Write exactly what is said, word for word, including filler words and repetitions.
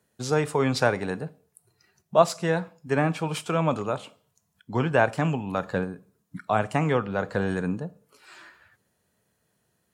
zayıf oyun sergiledi. Baskıya direnç oluşturamadılar. Golü de erken buldular, kale, erken gördüler kalelerinde.